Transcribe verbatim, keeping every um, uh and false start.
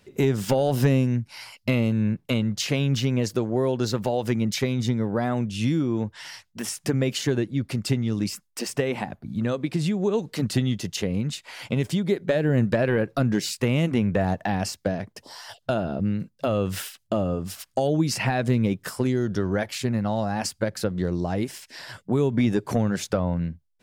evolving and and changing as the world is evolving and changing around you, this, to make sure that you continually to stay happy, you know, because you will continue to change. And if you get better and better at understanding that aspect um, of of always having a clear direction in all aspects of your life, will be the cornerstone